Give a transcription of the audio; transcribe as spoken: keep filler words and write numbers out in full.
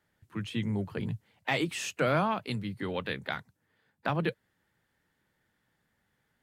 politikken med Ukraine, er ikke større, end vi gjorde dengang. Der var det